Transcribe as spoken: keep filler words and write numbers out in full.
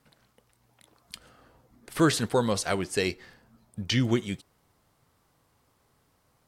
First and foremost, I would say do what you